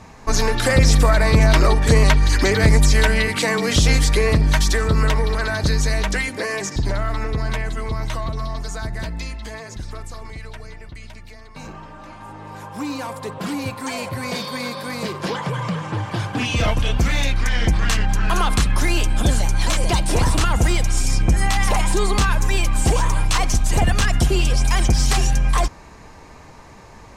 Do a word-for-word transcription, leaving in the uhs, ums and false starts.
The crazy part ain't have no pen. Maybach interior came with sheepskin. Still remember when I just had three pants. Now I'm the one everyone call on cause I got deep pants. Bro told me the way to beat the game. We off the grid, grid, grid, grid, grid. We off the grid, grid, grid, grid. I'm off the grid. Got tats on my ribs. Tattoos on my ribs. I just tatted my kids. I